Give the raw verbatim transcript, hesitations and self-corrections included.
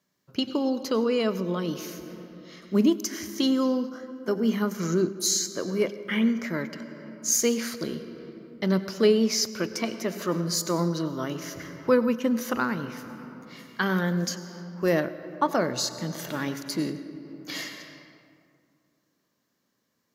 people to a way of life. We need to feel that we have roots, that we are anchored safely in a place protected from the storms of life where we can thrive and where others can thrive too.